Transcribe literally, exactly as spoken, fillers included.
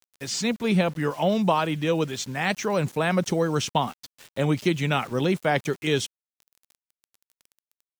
simply help your own body deal with its natural inflammatory response. And we kid you not, Relief Factor is